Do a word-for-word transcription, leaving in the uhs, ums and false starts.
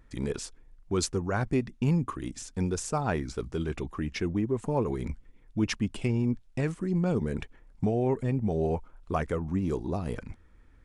was the rapid increase in the size of the little creature we were following, which became every moment more and more like a real lion.